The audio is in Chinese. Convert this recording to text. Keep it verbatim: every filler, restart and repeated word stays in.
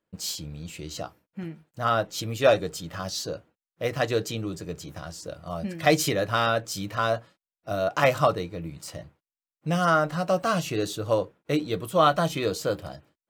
启明学校，嗯，那启明学校有个吉他社，哎，他就进入这个吉他社啊、嗯，开启了他吉他呃爱好的一个旅程。那他到大学的时候，哎，也不错啊，大学有社团，